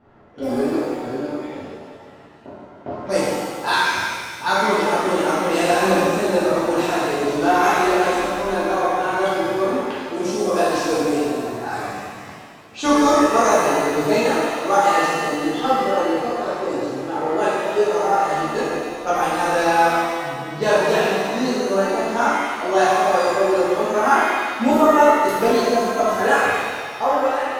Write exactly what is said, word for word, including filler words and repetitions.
طيب أعطوني أعطوني أعطوني أنا أنا مثلا بقول حاجة يا جماعة إلى ما يفتحون الباب معنا بكم وشوفوا هذا شوي من شكرا مرة ثانية بقينا رائعة جدا المحاضرة اللي فقط يا جماعة والله تحضيرها رائعة جدا طبعا هذا جاب يعني كثير من درجاتها الله يحفظها ويطول عمرها مو فقط تبين كيف تطبخ لا أولا